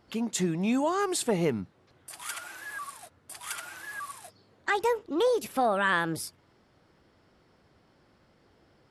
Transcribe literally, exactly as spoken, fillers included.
making two new arms for him. I don't need four arms.